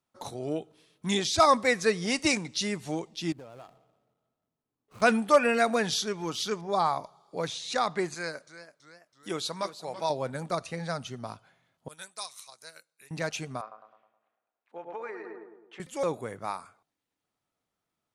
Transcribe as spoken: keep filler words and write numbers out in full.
苦，你上辈子一定积福积德了。很多人来问师父，师父啊，我下辈子有什么果报？我能到天上去吗？我能到好的人家去吗？我不会去做恶鬼吧？